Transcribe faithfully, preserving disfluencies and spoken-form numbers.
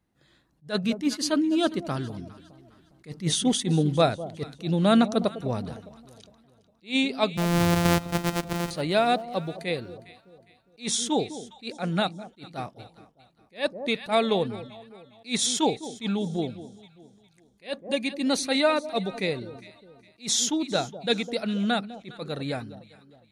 Dagiti si sanya ti talon, ket Isus imungbat, ket kinunana kadakwada. Ti ag sayat abukel, isu ti anak ti tao. Ket ti talon, isu ti lubong. Ket dagiti nasayat abukel, isuda dagiti anak ti pagarian.